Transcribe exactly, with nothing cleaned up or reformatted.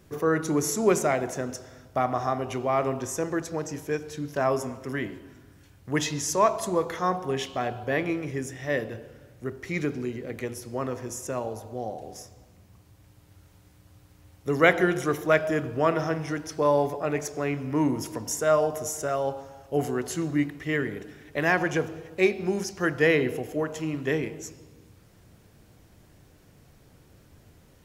referred to a suicide attempt by Muhammad Jawad on December twenty-fifth, two thousand three, which he sought to accomplish by banging his head repeatedly against one of his cell's walls. The records reflected one hundred twelve unexplained moves from cell to cell over a two-week period, an average of eight moves per day for fourteen days.